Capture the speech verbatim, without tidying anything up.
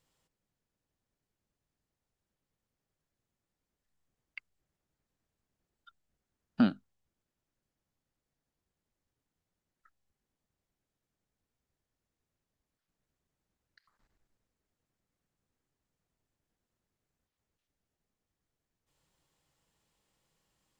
Hmm.